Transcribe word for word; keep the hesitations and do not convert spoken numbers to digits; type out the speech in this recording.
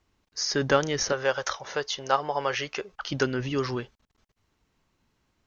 Ce dernier s'avère être en fait une armoire magique qui donne vie au jouet.